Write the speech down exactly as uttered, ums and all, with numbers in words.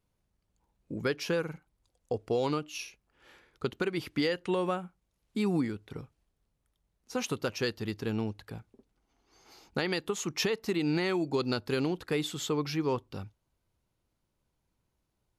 Uvečer, o ponoć, kod prvih pjetlova i ujutro. Zašto ta četiri trenutka? Naime, to su četiri neugodna trenutka Isusovog života.